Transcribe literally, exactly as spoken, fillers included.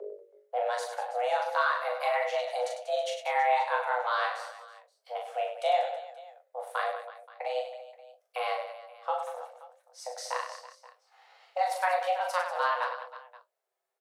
We must put real thought and energy into each area of our lives. And if we do, we'll find clarity and hopefully success. You know, it's funny, people talk a lot about